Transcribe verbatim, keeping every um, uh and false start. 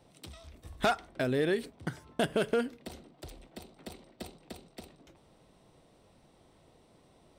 Ha, erledigt.